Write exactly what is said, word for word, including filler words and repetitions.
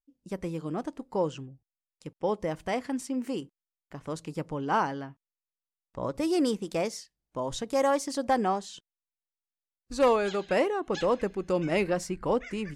για τα γεγονότα του κόσμου και πότε αυτά είχαν συμβεί, καθώς και για πολλά άλλα. «Πότε γεννήθηκες? Πόσο καιρό είσαι ζωντανός?» «Ζω εδώ πέρα από τότε που το Μέγα Σηκώτη